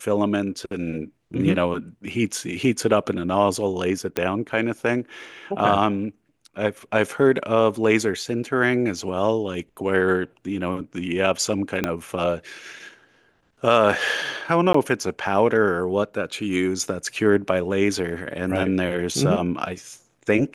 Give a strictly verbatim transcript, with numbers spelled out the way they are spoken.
filament and, mm-hmm. you know, heats heats it up in a nozzle, lays it down kind of thing. Okay. Um, I've I've heard of laser sintering as well, like where, you know, you have some kind of uh, uh, I don't know if it's a powder or what that you use that's cured by laser, and right. then there's mm-hmm. um, I think